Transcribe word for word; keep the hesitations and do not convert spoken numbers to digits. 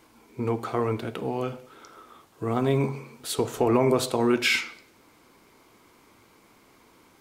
no current at all running. So for longer storage